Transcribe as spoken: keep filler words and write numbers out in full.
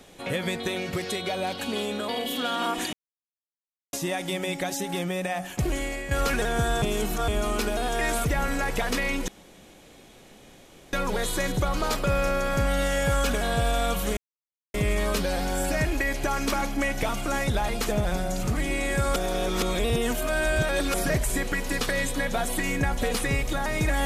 Everything pretty, girl, a clean, no flaw. She a give me, cause she give me that real love, real love. This girl like an angel, we sent from above. Real love, real love. Send it on back, make her fly like that. Real love, real love. Sexy pretty face, never seen a physique like that.